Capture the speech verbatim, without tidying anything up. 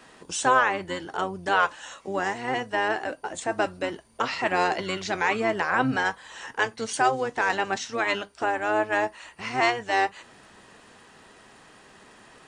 صاعد الأوضاع، وهذا سبب بالأحرى للجمعية العامة أن تصوت على مشروع القرار هذا